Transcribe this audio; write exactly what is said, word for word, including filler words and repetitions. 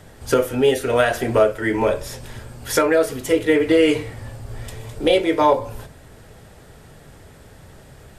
So for me, it's going to last me about three months. For someone else, if you take it every day, maybe about